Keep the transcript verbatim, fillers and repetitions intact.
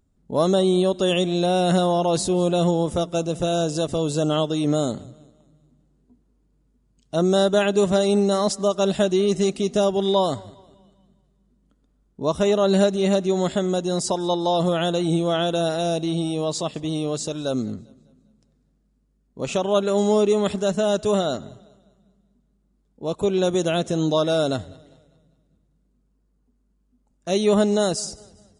ومن يطع الله ورسوله فقد فاز فوزا عظيما. أما بعد، فإن أصدق الحديث كتاب الله، وخير الهدي هدي محمد صلى الله عليه وعلى آله وصحبه وسلم، وشر الأمور محدثاتها، وكل بدعة ضلالة. أيها الناس،